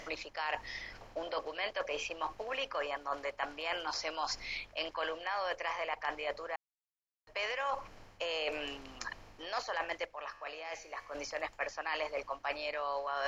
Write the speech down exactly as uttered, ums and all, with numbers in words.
unificar un documento que hicimos público y en donde también nos hemos encolumnado detrás de la candidatura de Pedro, eh, no solamente por las cualidades y las condiciones personales del compañero Guado